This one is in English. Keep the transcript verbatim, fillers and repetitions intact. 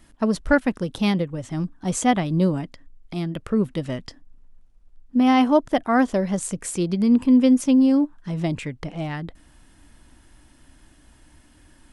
I was perfectly candid with him. I said I knew it, and approved of it. "May I hope that Arthur has succeeded in convincing you?" I ventured to add.